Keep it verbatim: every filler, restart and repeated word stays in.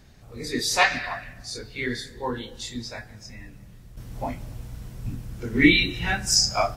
I guess it's second point. So here's forty-two seconds in point three tenths of